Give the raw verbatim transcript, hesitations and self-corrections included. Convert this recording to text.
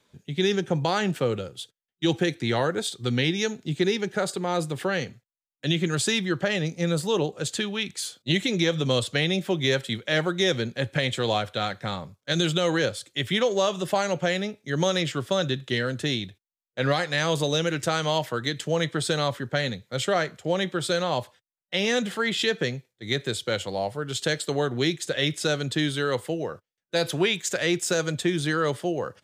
You can even combine photos. You'll pick the artist, the medium. You can even customize the frame. And you can receive your painting in as little as two weeks. You can give the most meaningful gift you've ever given at paint your life dot com. And there's no risk. If you don't love the final painting, your money's refunded, guaranteed. And right now is a limited time offer. Get twenty percent off your painting. That's right, twenty percent off and free shipping. To get this special offer, just text the word weeks to eight seven two zero four. That's weeks to eight seven two zero four.